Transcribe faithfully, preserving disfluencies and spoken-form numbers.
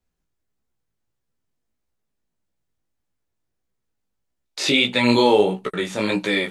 Sí, tengo precisamente